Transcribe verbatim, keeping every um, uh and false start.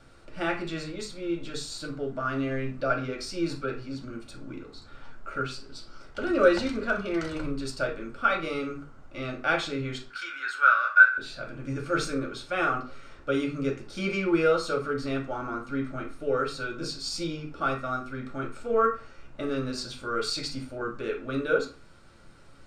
packages. It used to be just simple binary .exes, but he's moved to wheels. Curses. But anyways, you can come here and you can just type in Pygame, and actually here's Kiwi as well. That just happened to be the first thing that was found. But you can get the Kiwi wheel. So for example, I'm on three point four, so this is C Python three point four, and then this is for a sixty-four bit Windows.